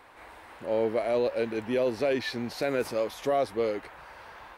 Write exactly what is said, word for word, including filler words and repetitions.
of the Alsatian Senate of Strasbourg.